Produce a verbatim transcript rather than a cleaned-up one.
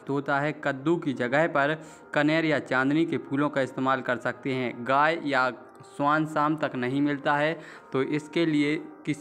होता है। कद्दू की जगह पर कनेर या चांदनी के फूलों का इस्तेमाल कर सकते हैं। गाय या श्वान शाम तक नहीं मिलता है तो इसके लिए किसी